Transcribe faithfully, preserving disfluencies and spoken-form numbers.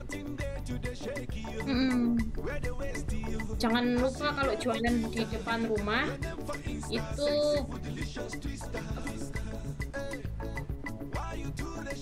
Hmm. Jangan lupa kalau jualan di depan rumah itu